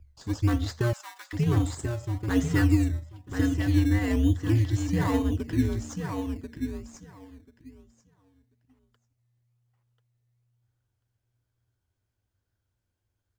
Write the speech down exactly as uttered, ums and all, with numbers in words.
fosse uma distância, tem uma distância, mas se a mas se a vida é muito prejudicial, é prejudicial, é prejudicial.